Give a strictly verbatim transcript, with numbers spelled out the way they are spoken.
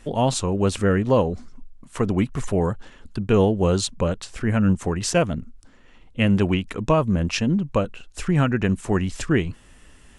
also was very low. For the week before, the bill was but three hundred forty-seven, and the week above mentioned but three hundred forty-three.